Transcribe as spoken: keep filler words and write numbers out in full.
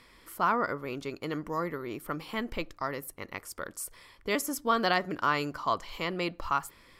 flower arranging and embroidery from hand-picked artists and experts. There's this one that I've been eyeing called Handmade Pasta.